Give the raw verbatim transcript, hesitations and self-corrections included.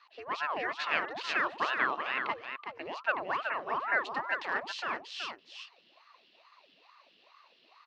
He was a mere child himself, Snow White, and he's been with the wolf most of the time since.